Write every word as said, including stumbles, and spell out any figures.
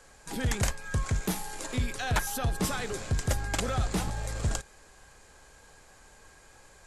P E S self-titled. What up?